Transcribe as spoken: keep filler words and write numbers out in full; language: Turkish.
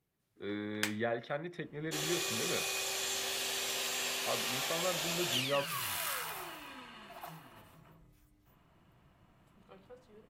Eee, yelkenli tekneleri biliyorsun değil mi? Abi insanlar bunda dünya